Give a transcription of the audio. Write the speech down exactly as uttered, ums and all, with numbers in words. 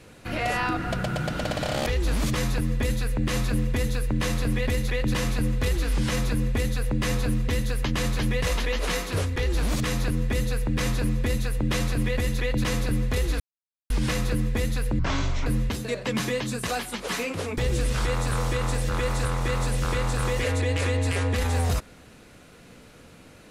Yeah. Bitches, bitches, bitches, bitches, bitches, bitches, bitches, bitches, bitches, bitches, bitches, bitches, bitches, bitches, bitches, bitches, bitches, bitches, bitches, bitches, bitches, bitches, bitches, bitches, bitches, bitches, gib den Bitches was zu trinken. Bitches, bitches, bitches, bitches, bitches, bitches, bitches, bitches, bitches, bitches.